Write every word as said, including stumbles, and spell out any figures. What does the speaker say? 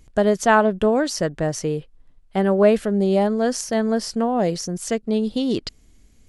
"But it's out of doors," said Bessie, "and away from the endless, endless noise and sickening heat."